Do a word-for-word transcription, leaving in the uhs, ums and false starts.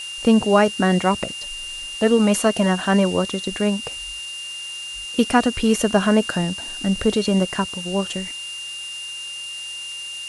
Think white man drop it. Little Missa can have honey water to drink. He cut a piece of the honeycomb and put it in the cup of water.